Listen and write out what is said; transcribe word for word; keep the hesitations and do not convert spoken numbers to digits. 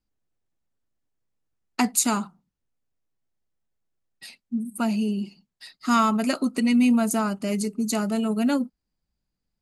अच्छा। वही। हाँ मतलब उतने में ही मजा आता है, जितने ज्यादा लोग हैं ना